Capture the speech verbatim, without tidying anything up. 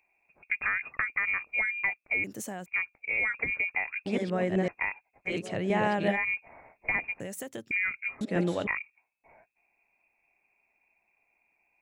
Inte så här att jag var i, i karriären. Jag har sett att jag ska nå.